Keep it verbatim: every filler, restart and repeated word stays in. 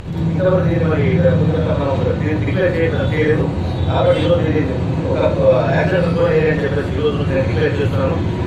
ఇంతవరకు దీన్ని మరి మనం డిక్లేర్ చేయలేదు కాబట్టి ఈరోజు ఒక యాక్సిడెంట్ ఏరియా అని చెప్పేసి ఈరోజు నేను డిక్లేర్ చేస్తున్నాను.